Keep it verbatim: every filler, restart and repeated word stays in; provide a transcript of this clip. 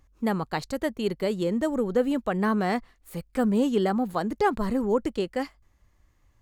நம்ம கஷ்டத்த தீர்க்க எந்த ஒரு உதவியும் பண்ணாம, வெக்கமே இல்லாம வந்துட்டான் பாரு ஓட்டு கேக்க.